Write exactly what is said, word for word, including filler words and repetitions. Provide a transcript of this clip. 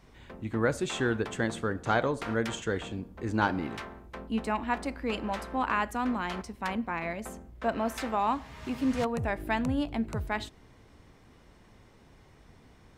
You can rest assured that transferring titles and registration is not needed. You don't have to create multiple ads online to find buyers, but most of all, you can deal with our friendly and professional